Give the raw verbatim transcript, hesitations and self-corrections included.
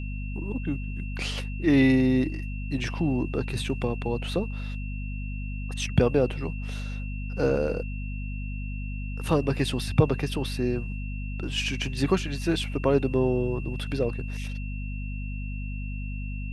Ok, ok, ok. Et, et du coup, ma question par rapport à tout ça, si tu me permets, hein, toujours. Euh, Enfin, ma question, c'est pas ma question, c'est. Je, tu disais quoi? Je te disais, je te parlais de mon, de mon truc bizarre, ok.